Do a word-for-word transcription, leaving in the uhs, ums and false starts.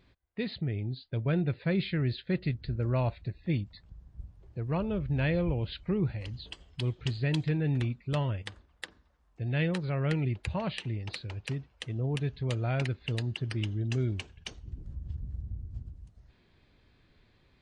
This means that when the fascia is fitted to the rafter feet, the run of nail or screw heads will present in a neat line. The nails are only partially inserted in order to allow the film to be removed.